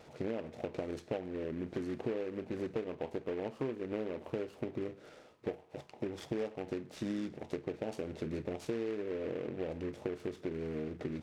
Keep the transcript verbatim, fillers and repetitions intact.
pour qu'il y ait trois quarts des sports ne me plaisaient quoi, me plaisaient pas, n'apportaient pas grand chose, et même après je trouve que pour, pour te construire quand t'es petit, pour tes préférences, ça va me te dépenser, euh, voir d'autres choses que, que les